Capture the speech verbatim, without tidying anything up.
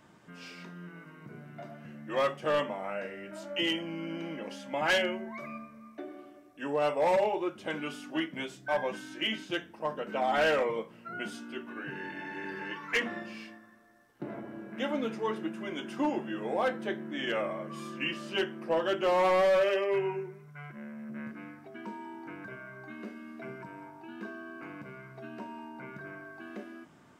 You have termites in your smile. You have all the tender sweetness of a seasick crocodile, Mister Grinch. Given the choice between the two of you, I'd take the uh, seasick crocodile.